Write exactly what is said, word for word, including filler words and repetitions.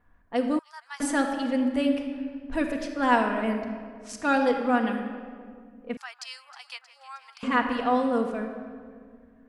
I won't let myself even think Perfect Flower and Scarlet Runner. If I do, I get warm and happy all over.